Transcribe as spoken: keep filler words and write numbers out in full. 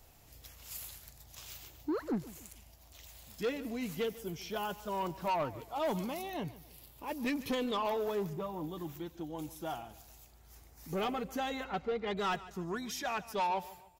Mm. Did we get some shots on target? Oh man, I do tend to always go a little bit to one side. But I'm going to tell you, I think I got three shots off